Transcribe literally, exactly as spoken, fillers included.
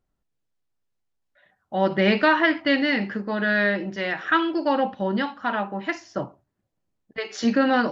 어, 내가 할 때는 그거를 이제 한국어로 번역하라고 했어. 근데 지금은